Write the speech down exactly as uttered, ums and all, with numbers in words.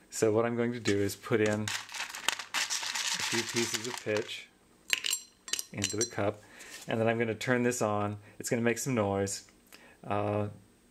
So what I'm going to do is put in a few pieces of pitch into the cup, and then I'm going to turn this on. It's going to make some noise. Uh,